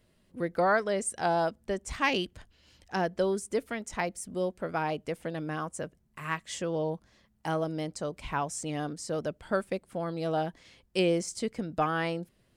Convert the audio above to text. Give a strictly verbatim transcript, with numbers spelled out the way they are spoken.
regardless of the type, uh, those different types will provide different amounts of actual elemental calcium. So the perfect formula is to combine